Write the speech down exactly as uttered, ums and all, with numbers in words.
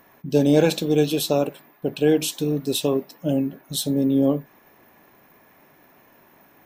The nearest villages are Petrades to the south and Semenyo.